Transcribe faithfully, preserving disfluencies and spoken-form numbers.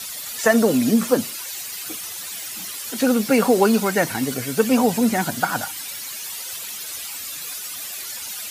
煽动民愤。这个背后我一会儿再谈这个事，这背后风险很大的。